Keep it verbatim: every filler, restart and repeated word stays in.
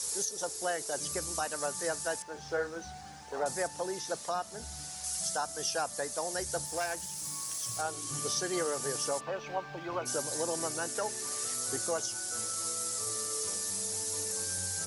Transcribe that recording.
This is a flag that's given by the Revere Veterans Service, the Revere Police Department, Stop and Shop. They donate the flags on the city of Revere. So here's one for you as a little memento, because